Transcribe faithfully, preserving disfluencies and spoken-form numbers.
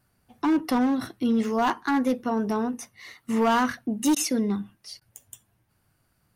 Entendre une voix indépendante, voire dissonante.